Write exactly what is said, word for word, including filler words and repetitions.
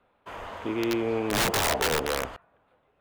cái